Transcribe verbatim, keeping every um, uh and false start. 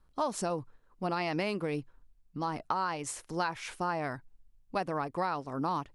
Also, when I am angry, my eyes flash fire, whether I growl or not.